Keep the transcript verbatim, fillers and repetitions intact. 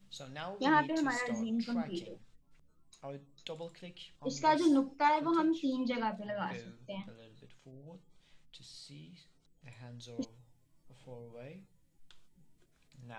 So now यहाँ पे हमारा जीन कंप्लीट है। I'll double click on इसका जो नुक्ता है वो हम तीन जगह पे लगा सकते हैं। A little bit forward to see the hands are far away. Now